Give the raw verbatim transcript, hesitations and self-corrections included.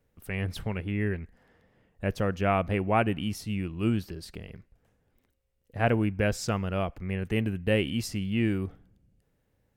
fans want to hear, and that's our job. Hey, why did E C U lose this game? How do we best sum it up? I mean, at the end of the day, E C U